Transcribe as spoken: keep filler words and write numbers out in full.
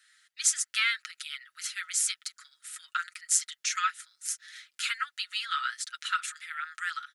Missus Gamp again, with her receptacle for unconsidered trifles, cannot be realised apart from her umbrella.